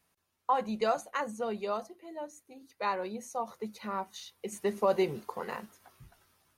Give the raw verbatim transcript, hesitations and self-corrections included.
آدیداس از ضایعات پلاستیک برای ساخت کفش استفاده می‌کند.